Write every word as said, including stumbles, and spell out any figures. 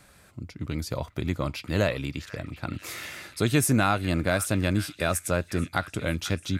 und übrigens ja auch billiger und schneller erledigt werden kann. Solche Szenarien geistern ja nicht erst seit dem aktuellen ChatGPT